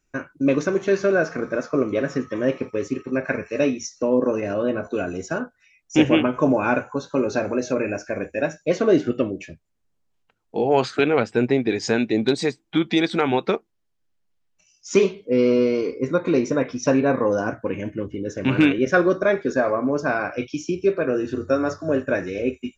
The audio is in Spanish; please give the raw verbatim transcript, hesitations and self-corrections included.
Ah, me gusta mucho eso de las carreteras colombianas, el tema de que puedes ir por una carretera y es todo rodeado de naturaleza. Se Ujú. forman como arcos con los árboles sobre las carreteras. Eso lo disfruto mucho. Oh, suena bastante interesante. Entonces, ¿tú tienes una moto? Sí, eh, es lo que le dicen aquí salir a rodar, por ejemplo, un fin de semana. Ujú. Y es algo tranqui, o sea, vamos a X sitio, pero disfrutas más como el trayecto y